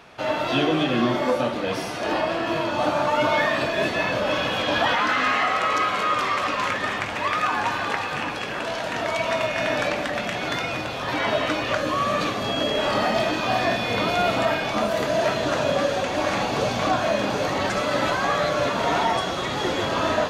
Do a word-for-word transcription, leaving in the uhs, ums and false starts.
じゅうご名でのスタートです。